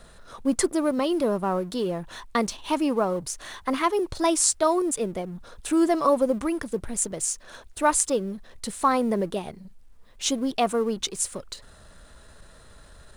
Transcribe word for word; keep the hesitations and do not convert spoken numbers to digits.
We took the remainder of our gear and heavy robes, and having placed stones in them, threw them over the brink of the precipice, trusting to find them again, should we ever reach its foot.